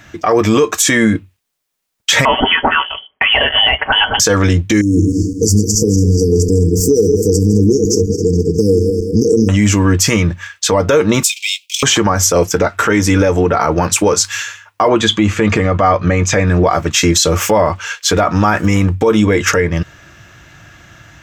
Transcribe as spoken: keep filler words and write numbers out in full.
I would look to change necessarily do as much training as I was doing before, because I'm in a work trip at the end of the day, not in my usual routine. So I don't need to be pushing myself to that crazy level that I once was. I would just be thinking about maintaining what I've achieved so far. So that might mean body weight training.